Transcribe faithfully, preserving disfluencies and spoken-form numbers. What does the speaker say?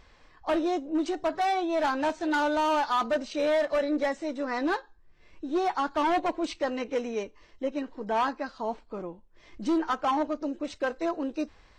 और ये मुझे पता है ये राना सनाउल्लाह और आबद शेर और इन जैसे जो है ना, ये आकाओं को खुश करने के लिए, लेकिन खुदा का खौफ करो। जिन आकाओं को तुम खुश करते हो उनकी